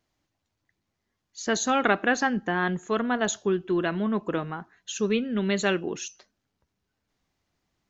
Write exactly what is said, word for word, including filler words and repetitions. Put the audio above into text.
Se sol representar en forma d'escultura monocroma, sovint només el bust.